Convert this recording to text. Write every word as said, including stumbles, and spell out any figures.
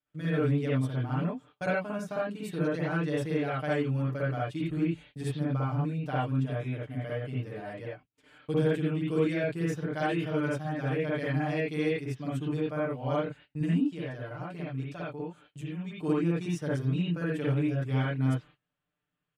मेरा नहीं किया मुसलमानों और अफगानिस्तान की सूरत हाल जैसे इलाकाई उमूर पर बातचीत हुई जिसमें बाहमी ताउन जारी रखने का यकीन दिलाया गया। उधर जनूबी कोरिया के सरकारी खबरसां इदारे का कहना है कि इस मंसूबे पर गौर नहीं किया जा रहा कि अमेरिका को जनूबी कोरिया की सरजमीन पर जौहरी हथियार न